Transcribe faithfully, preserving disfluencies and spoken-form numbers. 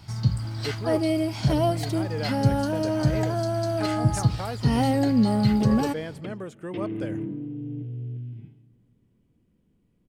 I didn't have to pause. I remember my... The band's members grew up there.